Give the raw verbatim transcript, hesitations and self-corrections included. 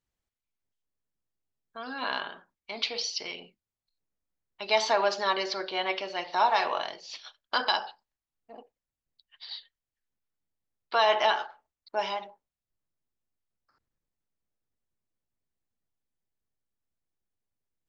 Ah, interesting. I guess I was not as organic as I thought I was. But uh, go ahead.